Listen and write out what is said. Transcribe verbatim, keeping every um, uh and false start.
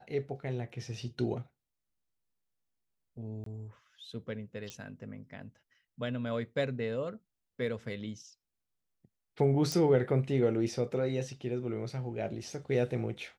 época en la que se sitúa. Uf, súper interesante, me encanta. Bueno, me voy perdedor, pero feliz. Fue un gusto jugar contigo, Luis. Otro día, si quieres, volvemos a jugar. Listo, cuídate mucho.